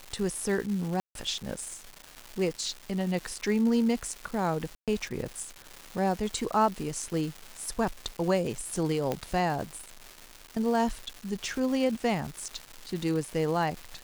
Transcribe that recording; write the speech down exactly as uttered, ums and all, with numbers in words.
to a certain raffishness, which, in an extremely mixed crowd of patriots, rather too obviously swept away silly old fads, and left the truly advanced to do as they liked.